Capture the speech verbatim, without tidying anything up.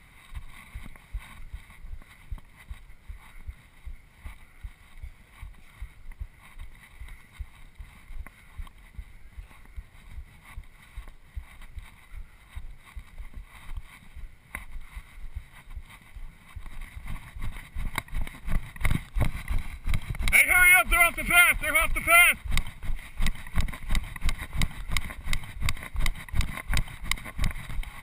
They're off the path! They're off the path!